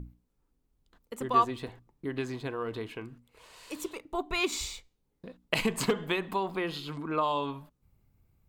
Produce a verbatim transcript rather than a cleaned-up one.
It's your a bob. Disney, your Disney Channel rotation. It's a bit bobbish. It's a bit bobbish, love.